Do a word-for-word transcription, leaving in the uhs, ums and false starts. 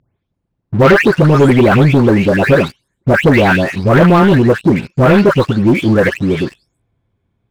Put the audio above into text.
வடக்கு சமவெளியில் அமைந்துள்ள இந்த நகரம் பச்சையான வளமான நிலத்தின் பரந்த பகுதியை உள்ளடக்கியது.